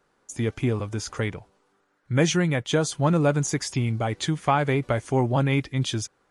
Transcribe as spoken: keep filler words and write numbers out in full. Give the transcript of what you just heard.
The appeal of this cradle. Measuring at just one eleven sixteen by two fifty-eight by four eighteen inches,